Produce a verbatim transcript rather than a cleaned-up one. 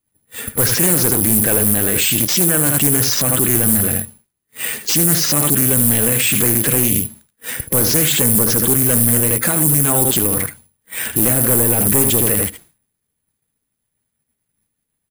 Păstrează cuvintele mele și ține la tine sfaturile mele. Ține sfaturile mele și vei trăi. Păzește învățăturile mele ca lumina ochilor. Leagă-le la degete